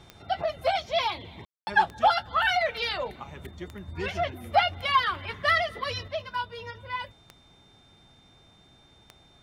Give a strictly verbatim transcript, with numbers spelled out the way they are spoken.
The position! Who the fuck hired you? I have a different vision. You should step down if that is what you think about being a